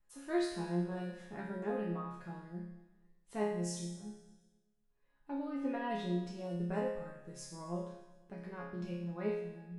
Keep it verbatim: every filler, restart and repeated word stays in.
It's the first time I've ever known him off color, said mister Moon. I've always imagined he had the better part of this world that could not be taken away from him.